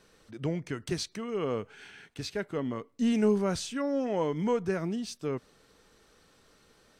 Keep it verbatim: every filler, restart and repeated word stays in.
Donc, qu'est-ce que, euh, qu'est-ce qu'il y a comme innovation euh, moderniste ?